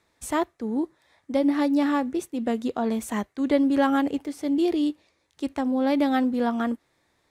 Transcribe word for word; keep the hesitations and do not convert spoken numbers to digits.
satu dan hanya habis dibagi oleh satu dan bilangan itu sendiri. Kita mulai dengan bilangan